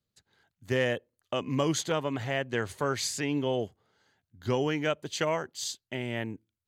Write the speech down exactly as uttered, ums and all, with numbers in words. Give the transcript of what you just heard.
that uh, most of them had their first single going up the charts, and